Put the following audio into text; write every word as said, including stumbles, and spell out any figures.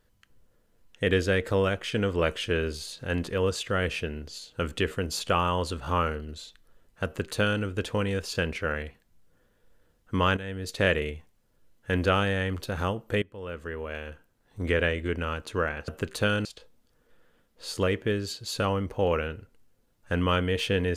It is a collection of lectures and illustrations of different styles of homes at the turn of the twentieth century. My name is Teddy, and I aim to help people everywhere get a good night's rest. At the turn, sleep is so important, and my mission is